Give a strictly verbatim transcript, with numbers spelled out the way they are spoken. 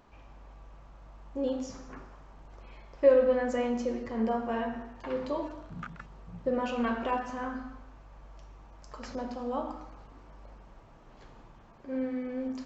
Nic. Twoje ulubione zajęcie weekendowe, YouTube, wymarzona praca, kosmetolog. Mm,